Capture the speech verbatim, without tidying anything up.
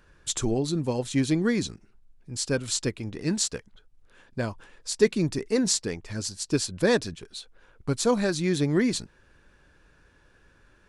Tools involves using reason instead of sticking to instinct. Now, sticking to instinct has its disadvantages, but so has using reason.